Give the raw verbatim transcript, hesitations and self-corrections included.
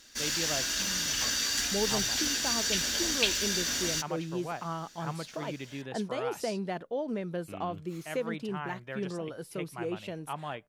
maybe like more than two thousand funeral industry employees are on How much strike. For you to do this and for they're us? Saying that all members mm. of the seventeen black funeral associations like,